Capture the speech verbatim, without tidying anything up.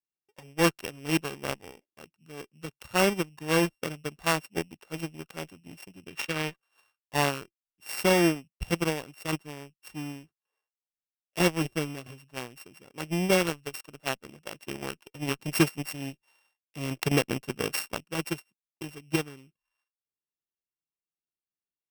and work and labor level. Like the, the kinds of growth that have been possible because of your contribution to the show are so pivotal and central to everything that has grown since then. Like none of this could have happened without your work and your consistency and commitment to this. Like that just is a given.